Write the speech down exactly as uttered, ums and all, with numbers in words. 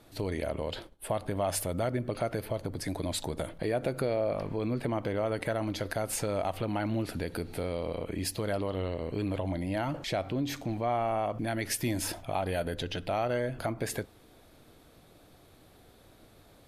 istoria lor, foarte vastă, dar din păcate foarte puțin cunoscută. Iată că în ultima perioadă chiar am încercat să aflăm mai mult decât uh, istoria lor în România și atunci cumva ne-am extins area de cercetare cam peste